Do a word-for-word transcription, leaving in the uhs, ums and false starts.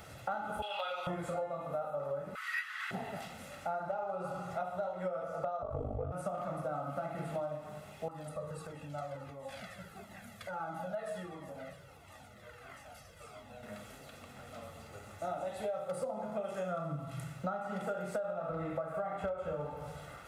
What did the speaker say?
and performed by all of you, so well done for that, by the way. And that was, after that we heard about when the sun comes down. Thank you for my audience participation now as well. And the next few will be uh, next we have a song composed in um, nineteen thirty-seven, I believe, by Frank Churchill.